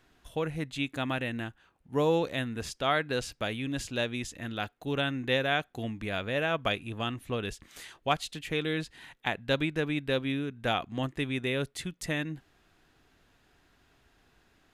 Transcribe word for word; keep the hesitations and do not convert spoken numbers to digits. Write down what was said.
Jorge G. Camarena, Row and the Stardust by Eunice Levis, and La Curandera Cumbiavera by Ivan Flores. Watch the trailers at w w w dot montevideo two ten